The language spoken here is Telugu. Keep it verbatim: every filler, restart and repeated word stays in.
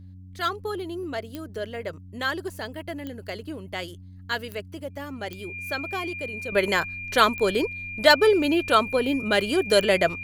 ట్రాంపోలినింగ్ మరియు దొర్లడం నాలుగు సంఘటనలను కలిగి ఉంటాయి, అవి వ్యక్తిగత మరియు సమకాలీకరించబడిన ట్రాంపోలిన్, డబుల్ మినీ ట్రాంపోలిన్ మరియు దొర్లడం.